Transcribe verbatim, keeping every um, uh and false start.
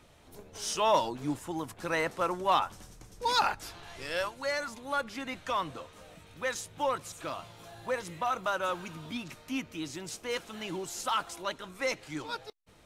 So, you full of crap or what? What? Uh, where's luxury condo? Where's sports car? Where's Barbara with big titties and Stephanie who sucks like a vacuum? What?